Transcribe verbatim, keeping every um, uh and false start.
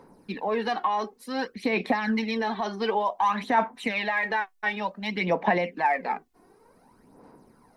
değil. O yüzden altı şey kendiliğinden hazır o ahşap şeylerden yok. Ne deniyor? Paletlerden.